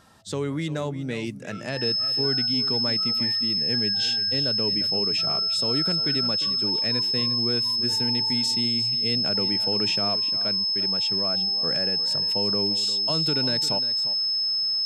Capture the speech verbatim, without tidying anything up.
So we now made an edit for the Geeko Mighty fifteen image in Adobe Photoshop. So you can pretty much do anything with this mini P C in Adobe Photoshop. You can pretty much run or edit some photos. On to the next.